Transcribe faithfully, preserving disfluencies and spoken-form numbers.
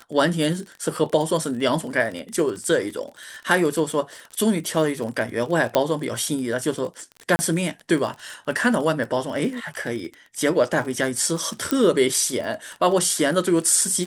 完全是和包装是两种概念，就是这一种。还有就是说，终于挑了一种感觉外包装比较心仪的，就是说干丝面，对吧？我看到外面包装，哎，还可以，结果带回家一吃，特别咸，把我咸的最后吃起